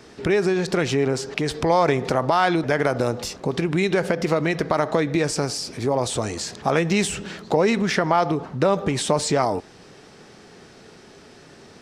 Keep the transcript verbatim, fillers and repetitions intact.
Empresas estrangeiras que explorem trabalho degradante, contribuindo efetivamente para coibir essas violações. Além disso, coíbe o chamado dumping social.